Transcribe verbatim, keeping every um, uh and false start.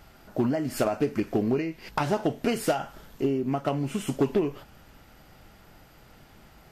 kolalisa ba peuple congolais aza ko pesa e makamususu koto